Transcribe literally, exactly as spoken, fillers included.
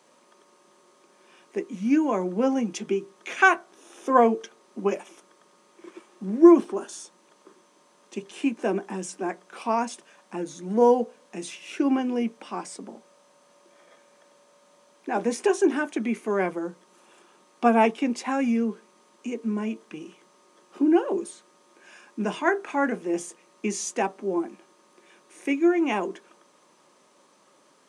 that you are willing to be cutthroat with, ruthless, to keep them as that cost as low as humanly possible. Now, this doesn't have to be forever, but I can tell you it might be. Who knows? The hard part of this is step one, figuring out